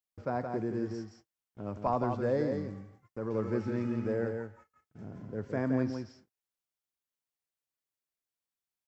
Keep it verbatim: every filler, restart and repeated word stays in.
the fact that it is uh, Father's Day, and several are visiting their, uh, their families